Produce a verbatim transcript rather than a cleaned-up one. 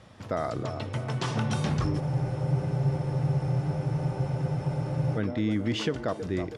ਤਾਲ। ਟਵੰਟੀ ਵਿਸ਼ਵ ਕੱਪ ਦੇ